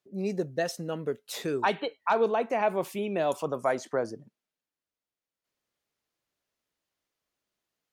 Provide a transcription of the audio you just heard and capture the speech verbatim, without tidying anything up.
you need the best number two. I think I would like to have a female for the vice president.